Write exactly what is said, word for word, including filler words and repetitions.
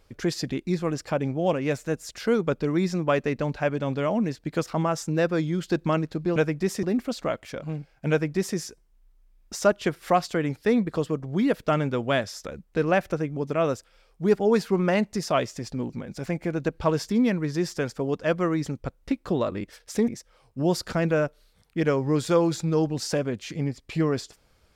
electricity. Israel is cutting water. Yes, that's true. But the reason why they don't have it on their own is because Hamas never used that money to build. I think this is infrastructure. Mm. And I think this is such a frustrating thing, because what we have done in the West, the left, I think more than others, we have always romanticized these movements. I think that the Palestinian resistance, for whatever reason, particularly, was kind of, you know, Rousseau's noble savage in its purest.